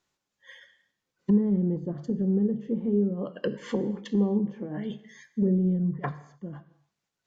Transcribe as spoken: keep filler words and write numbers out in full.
The name is that of a military hero at Fort Moultrie, William Jasper.